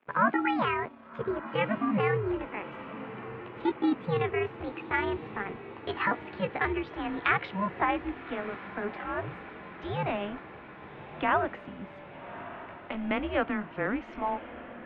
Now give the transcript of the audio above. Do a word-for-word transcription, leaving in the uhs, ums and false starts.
all the way out to the observable known universe. Tidbits Universe makes science fun. It helps kids understand the actual size and scale of protons, D N A, galaxies, and many other very small